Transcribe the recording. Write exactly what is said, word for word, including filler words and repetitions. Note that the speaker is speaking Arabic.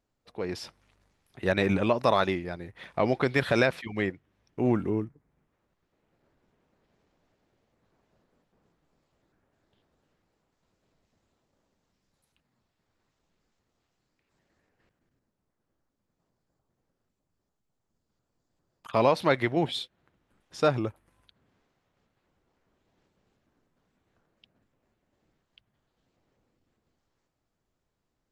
كويسه، يعني اللي اللي اقدر عليه يعني، او ممكن دي نخليها في يومين. قول قول. خلاص ما تجيبوش. سهله.